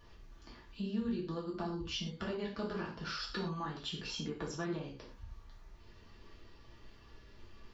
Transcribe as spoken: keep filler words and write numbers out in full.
Юрий благополучный, проверка брата, что мальчик себе позволяет.